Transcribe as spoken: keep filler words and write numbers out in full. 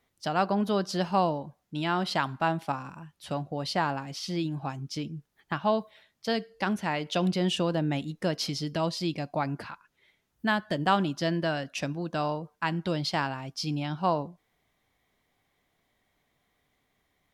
找到工作之后你要想办法存活下来，适应环境，然后这刚才中间说的每一个其实都是一个关卡。那等到你真的全部都安顿下来，几年后